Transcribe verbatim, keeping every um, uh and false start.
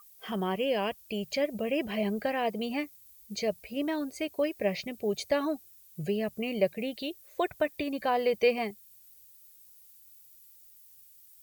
हमारे art teacher बड़े भयंकर आदमी हैं। जब भी मैं उनसे कोई प्रश्न पूछता हूँ, वे अपनी लकड़ी की फुट पट्टी निकाल लेते हैं।